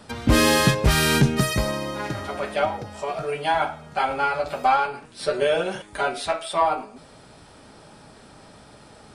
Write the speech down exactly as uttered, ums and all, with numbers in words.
ข้าพเจ้าขออนุญาตต่างนารัฐบาลเสนอการซับซ้อน